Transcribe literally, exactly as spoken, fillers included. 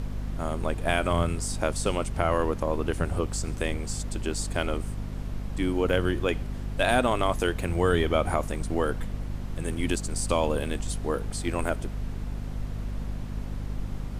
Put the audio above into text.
Um, like add-ons have so much power with all the different hooks and things to just kind of do whatever. Like the add-on author can worry about how things work, and then you just install it and it just works. You don't have to